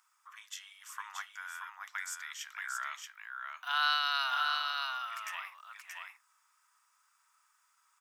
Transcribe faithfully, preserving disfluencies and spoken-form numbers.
R P G from like the from like PlayStation, PlayStation era. era. Uh, okay, it's like, okay. It's like